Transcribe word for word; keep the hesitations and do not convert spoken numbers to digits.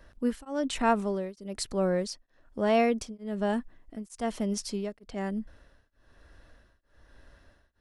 We followed travelers and explorers, Laird to Nineveh and Stephens to Yucatan.